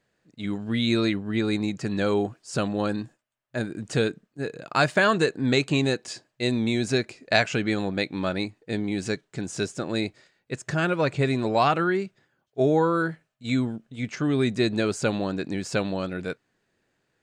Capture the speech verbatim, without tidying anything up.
you really, really need to know someone. And to, I found that making it in music, actually being able to make money in music consistently, it's kind of like hitting the lottery, or you you truly did know someone that knew someone, or that